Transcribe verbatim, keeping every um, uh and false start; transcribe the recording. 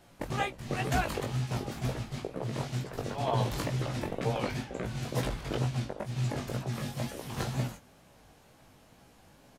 Oh, boy.